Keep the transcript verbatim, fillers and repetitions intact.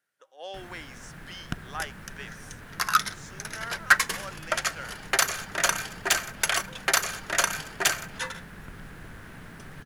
always be like this, sooner or later.